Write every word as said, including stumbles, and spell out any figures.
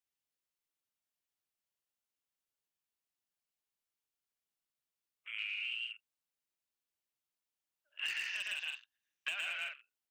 แล้ว